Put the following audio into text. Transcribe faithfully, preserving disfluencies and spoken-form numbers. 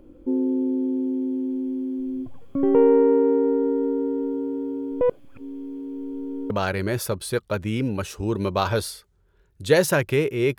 بارے میں سب سے قدیم مشہور مباحث، جیسا کہ ایک